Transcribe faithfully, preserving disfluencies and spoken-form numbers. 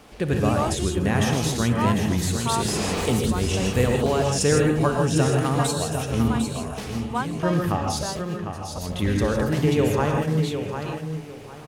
Advice with national strength and resources. Information available at Sarah Partners dot com slash M P R. From CASA. Volunteers are everyday Ohioans.